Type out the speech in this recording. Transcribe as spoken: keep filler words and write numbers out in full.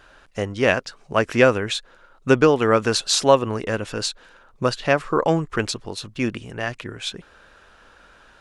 And yet, like the others, the builder of this slovenly edifice must have her own principles of beauty and accuracy.